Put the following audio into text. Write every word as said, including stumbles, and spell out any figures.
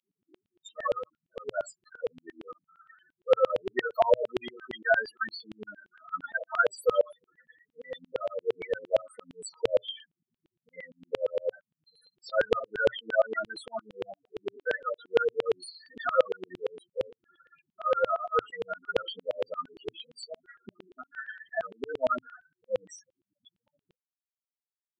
But uh, we did all the video for you guys recently. Um, had my stuff, and uh, we had a lot from this clutch. And uh, sorry about the production value on this one. We won't get it back up to where it was in our other videos, but our uh, our K nine production guy is on vacation, so have a good one. Thanks.